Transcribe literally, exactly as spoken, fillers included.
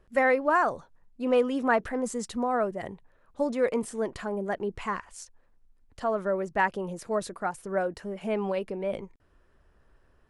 Very well. You may leave my premises tomorrow, then. Hold your insolent tongue and let me pass. Tulliver was backing his horse across the road to him wake him in.